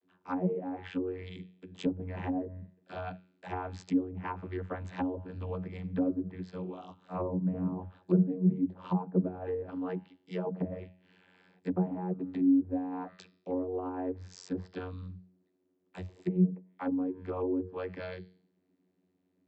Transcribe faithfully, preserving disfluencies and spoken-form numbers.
I actually, jumping ahead, uh, have stealing half of your friend's health into what the game doesn't do so well. Oh, now, listening to you talk about it, I'm like, yeah, okay. If I had to do that or a live system, I think I might go with like a